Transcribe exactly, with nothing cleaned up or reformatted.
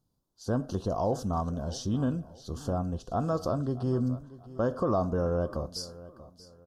Sämtliche Aufnahmen erschienen, sofern nicht anders angegeben, bei Columbia Records.